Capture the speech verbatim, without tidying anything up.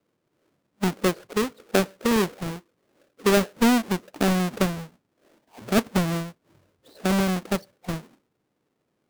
It was great for Storytime who was doing his own game. At that moment, someone touched them.